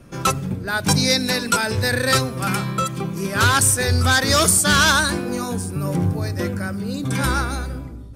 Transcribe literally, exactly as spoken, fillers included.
La tiene el mal de reuma y hacen varios años no puede caminar.